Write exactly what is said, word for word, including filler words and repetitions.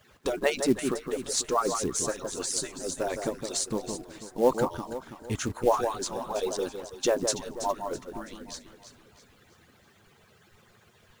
Donated freedom strikes itself as soon as there comes a storm or calm. It requires always a gentle, moderate breeze.